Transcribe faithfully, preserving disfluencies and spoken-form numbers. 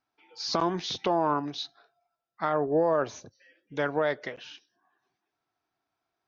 Some storms are worth the wreckage.